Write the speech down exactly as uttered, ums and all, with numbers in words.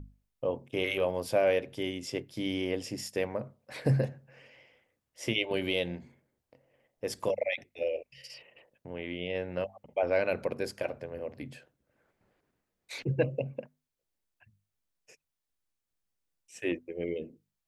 Ok, vamos a ver qué dice aquí el sistema. Sí, muy bien. Es correcto. Muy bien, ¿no? Vas a ganar por descarte, mejor dicho. Sí, sí, muy bien.